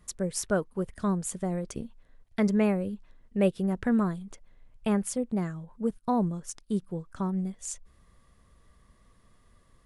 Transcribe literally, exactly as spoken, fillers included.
Jasper spoke with calm severity, and Mary, making up her mind, answered now with almost equal calmness.